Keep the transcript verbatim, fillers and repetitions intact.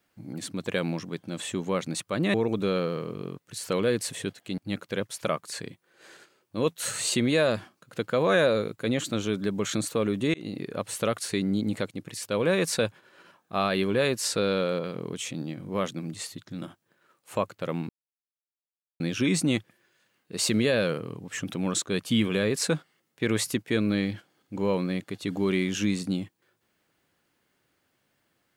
несмотря, может быть, на всю важность понятия, рода представляется все-таки некоторой абстракцией. Но вот семья как таковая, конечно же, для большинства людей абстракцией никак не представляется, а является очень важным действительно фактором жизни. Семья, в общем-то, можно сказать, и является первостепенной главной категорией жизни.